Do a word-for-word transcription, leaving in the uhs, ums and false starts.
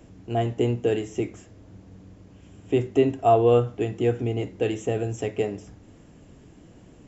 nineteen thirty six, fifteenth hour twentieth minute thirty seven seconds.